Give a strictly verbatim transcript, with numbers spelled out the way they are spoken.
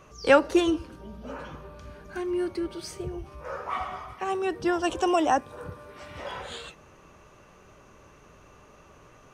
Eu quem? Ai, meu Deus do céu. Ai, meu Deus, aqui tá molhado.